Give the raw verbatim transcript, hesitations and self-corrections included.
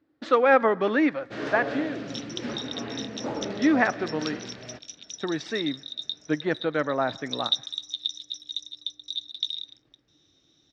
Whosoever believeth, that's you. You have to believe to receive the gift of everlasting life.